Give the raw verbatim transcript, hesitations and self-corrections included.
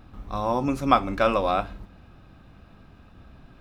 อ๋อมึงสมัครเหมือนกันเหรอวะ